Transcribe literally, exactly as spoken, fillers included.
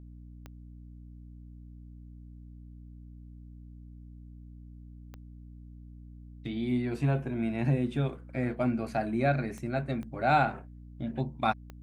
Sí, yo sí la terminé, de hecho, eh, cuando salía recién la temporada, un poco